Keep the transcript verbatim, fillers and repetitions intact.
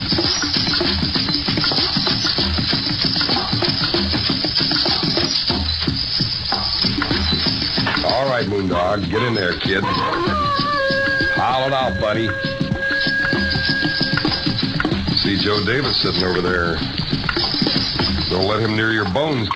All right, Moondog, get in there, kid. Howl it out, buddy. See Joe Davis sitting over there. Don't let him near your bones,